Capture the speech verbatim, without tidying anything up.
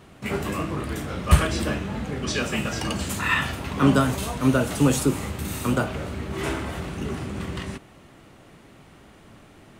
バカ自体お知らせいたします。I'm done. I'm done. Too much soup. I'm done.